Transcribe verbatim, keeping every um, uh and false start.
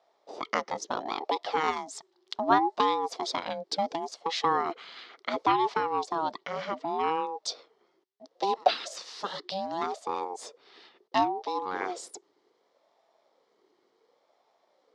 at this moment, because one thing is for certain, two things for sure. At thirty-five years old, I have learned the best fucking lessons and the last